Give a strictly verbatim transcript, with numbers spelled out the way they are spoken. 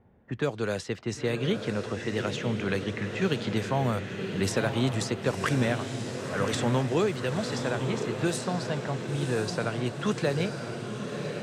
De la C F T C Agri, qui est notre fédération de l'agriculture et qui défend les salariés du secteur primaire. Alors ils sont nombreux évidemment ces salariés, c'est deux cent cinquante mille salariés toute l'année.